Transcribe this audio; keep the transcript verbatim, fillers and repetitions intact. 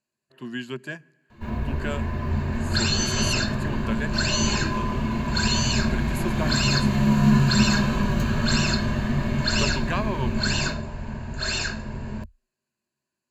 Както виждате, тук са събити отдалеч преди създаването. Та тогава